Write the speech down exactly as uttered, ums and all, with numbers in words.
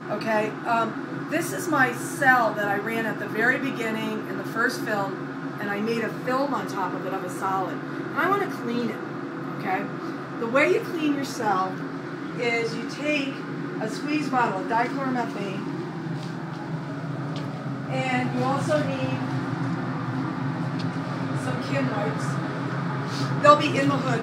Okay, um, this is my cell that I ran at the very beginning in the first film, and I made a film on top of it of a solid. And I want to clean it, okay? The way you clean your cell is you take a squeeze bottle of dichloromethane, and you also need some Kim wipes. They'll be in the hood.